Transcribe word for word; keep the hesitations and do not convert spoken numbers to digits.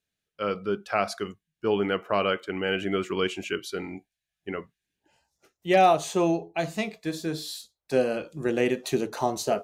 uh, the task of building that product and managing those relationships and, you know? Yeah. So I think this is the related to the concept